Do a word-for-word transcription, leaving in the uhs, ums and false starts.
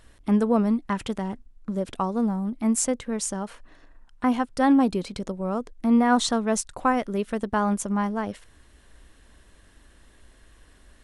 And the woman, after that, lived all alone, and said to herself, I have done my duty to the world, and now shall rest quietly for the balance of my life.